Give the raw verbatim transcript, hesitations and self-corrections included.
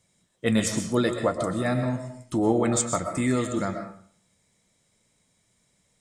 En el fútbol ecuatoriano tuvo buenos partidos durante